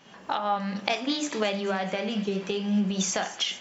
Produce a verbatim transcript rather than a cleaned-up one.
um at least when you are delegating research